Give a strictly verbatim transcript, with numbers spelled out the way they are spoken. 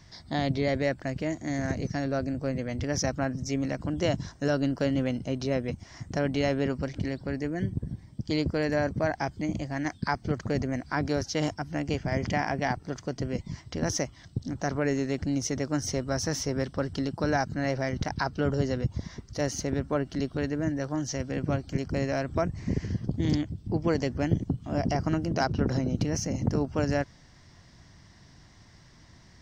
ড্রাইভে আপনাকে এখানে লগ ইন করে নেবেন, ঠিক আছে। আপনার জিমেল অ্যাকাউন্ট দিয়ে লগ ইন করে নেবেন এই ড্রাইভে। তারপর ড্রাইভের উপর ক্লিক করে দেবেন। ক্লিক করে দেওয়ার পর আপনি এখানে আপলোড করে দেবেন। আগে হচ্ছে আপনাকে এই ফাইলটা আগে আপলোড করতে হবে, ঠিক আছে। তারপরে যে দেখুন নিচে দেখুন সেভ আছে, সেভের পর ক্লিক করলে আপনার এই ফাইলটা আপলোড হয়ে যাবে। তা সেভের পর ক্লিক করে দেবেন। দেখুন সেভের পর ক্লিক করে দেওয়ার পর উপরে দেখবেন এখনও কিন্তু আপলোড হয়নি, ঠিক আছে। তো উপরে যাওয়ার